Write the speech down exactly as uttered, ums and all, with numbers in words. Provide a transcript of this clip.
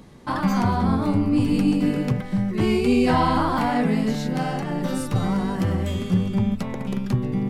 Ah, me, the Irish lass by.